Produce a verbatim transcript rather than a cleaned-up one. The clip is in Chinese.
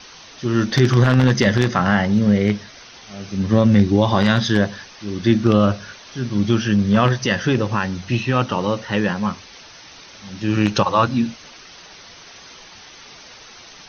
就是推出他那个减税法案，因为呃怎么说，美国好像是有这个制度，就是你要是减税的话，你必须要找到财源嘛，嗯，就是找到一。